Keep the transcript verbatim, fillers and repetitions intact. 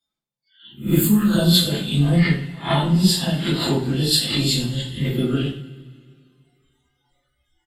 Before guns were invented, armies had to throw bullets at each other in a way.